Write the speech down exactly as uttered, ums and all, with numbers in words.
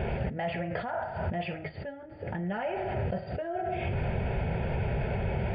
measuring cups, measuring spoons, a knife, a spoon,